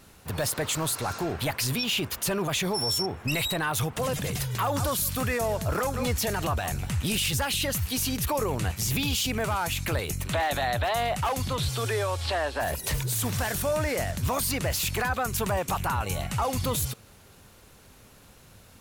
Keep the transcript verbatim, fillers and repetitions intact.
Bezpečnost tlaku? Jak zvýšit cenu vašeho vozu? Nechte nás ho polepit. Autostudio Roudnice nad Labem. Již za šest tisíc korun zvýšíme váš klid. w w w tečka autostudio tečka cé zet. Superfolie. Vozy bez škrábancové patálie. Autostudio